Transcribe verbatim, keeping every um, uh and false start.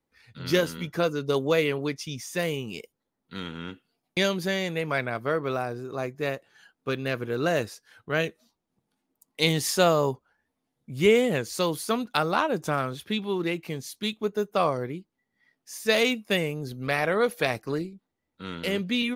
mm-hmm. just because of the way in which he's saying it. Mm-hmm. You know what I'm saying? They might not verbalize it like that, but nevertheless, right? And so, yeah, so some a lot of times people, they can speak with authority, say things matter-of-factly, mm-hmm. and be